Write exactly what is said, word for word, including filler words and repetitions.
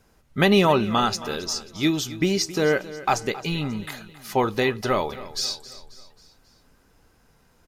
Many old masters use bistre as the ink for their drawings.